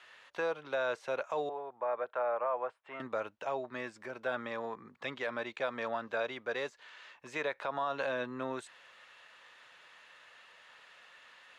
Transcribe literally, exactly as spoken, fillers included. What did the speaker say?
تر لەسەر ئەو بابەتە ڕاوەستین بەرد ئەو مێزگردە دەنگی ئەمریکا میێوانداری بەرێز زیرە کەمال نووس